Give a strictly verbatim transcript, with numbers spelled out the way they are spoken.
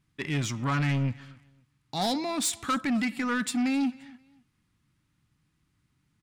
is running almost perpendicular to me,